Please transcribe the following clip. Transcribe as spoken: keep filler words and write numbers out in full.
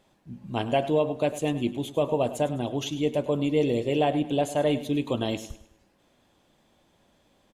Mandatua bukatzean Gipuzkoako Batzar Nagusietako nire legelari plazara itzuliko naiz.